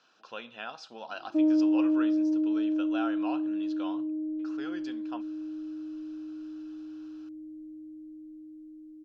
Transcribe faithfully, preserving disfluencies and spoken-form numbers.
clean house. Well, I, I think there's a lot of reasons to believe that Lauri Markkanen is gone. It clearly didn't come